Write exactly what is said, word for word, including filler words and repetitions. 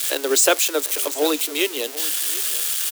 and the reception of, of Holy Communion.